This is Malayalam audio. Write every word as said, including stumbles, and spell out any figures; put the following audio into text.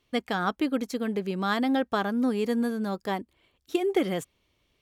കാപ്പി കുടിച്ചുകൊണ്ട് വിമാനങ്ങൾ പറന്നുയരുന്നത് നോക്കാൻ എന്ത് രസാ.